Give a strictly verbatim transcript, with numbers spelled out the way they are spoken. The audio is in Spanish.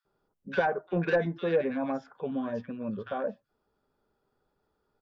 dar un granito de arena más como a ese mundo, ¿sabes?